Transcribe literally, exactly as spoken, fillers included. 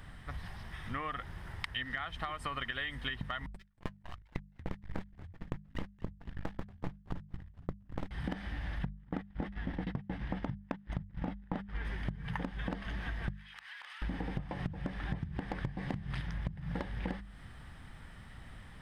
nur im Gasthaus oder gelegentlich beim